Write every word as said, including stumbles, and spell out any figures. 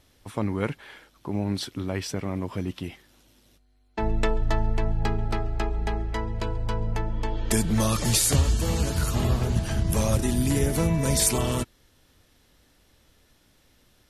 van hoor. Kom ons luister na nog 'n liedjie. Dit maak nie saak waar ek gaan, waar die lewe my slaan.